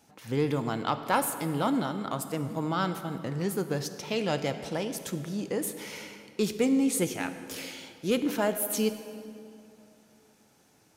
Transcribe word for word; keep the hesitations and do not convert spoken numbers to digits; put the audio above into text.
Wildungen. Ob das in London aus dem Roman von Elizabeth Taylor der Place to be ist, ich bin nicht sicher. Jedenfalls zieht